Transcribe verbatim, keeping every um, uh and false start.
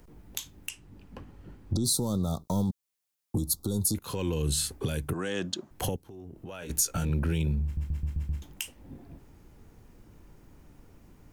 This one na umbrella with plenty colors like red, purple, white and green.